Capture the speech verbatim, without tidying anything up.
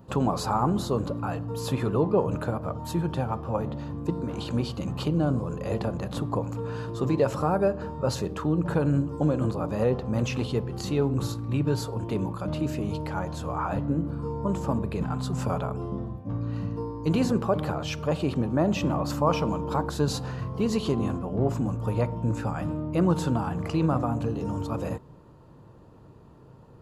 Thomas Harms und als Psychologe und Körperpsychotherapeut widme ich mich den Kindern und Eltern der Zukunft, sowie der Frage, was wir tun können, um in unserer Welt menschliche Beziehungs-, Liebes- und Demokratiefähigkeit zu erhalten und von Beginn an zu fördern. In diesem Podcast spreche ich mit Menschen aus Forschung und Praxis, die sich in ihren Berufen und Projekten für einen emotionalen Klimawandel in unserer Welt